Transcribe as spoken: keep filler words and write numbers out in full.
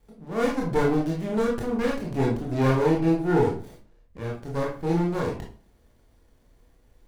Why the devil did you not come back again to the L A neighborhood after that fatal night?